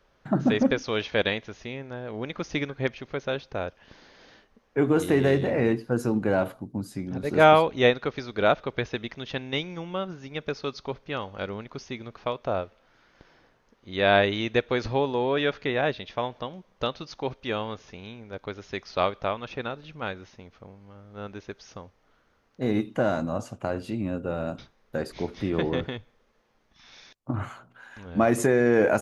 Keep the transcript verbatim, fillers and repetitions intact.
Seis pessoas diferentes, assim, né? O único signo que repetiu foi Sagitário. Eu gostei da E ideia de fazer um gráfico com é signos das legal. pessoas. E aí no que eu fiz o gráfico, eu percebi que não tinha nenhumazinha pessoa de Escorpião. Era o único signo que faltava. E aí depois rolou e eu fiquei, ai, gente, falam tão, tanto de Escorpião, assim, da coisa sexual e tal. Não achei nada demais, assim. Foi uma, uma decepção. Eita, nossa, tadinha da, da escorpioa. É. Mas é,